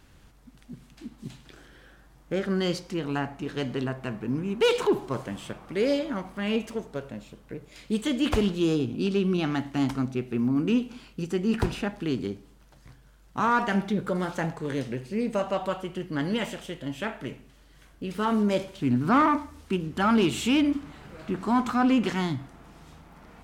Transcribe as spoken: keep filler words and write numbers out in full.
Ernest tire la tirette de la table de nuit, mais il trouve pas un chapelet, enfin il trouve pas un chapelet. Il te dit qu'il y est, il est mis un matin quand il a fait mon lit, il te dit que le chapelet y est. Ah, dame, tu commences à me courir dessus, il va pas passer toute ma nuit à chercher un chapelet. Il va me mettre sur le ventre, puis dans les chines, tu compteras les grains.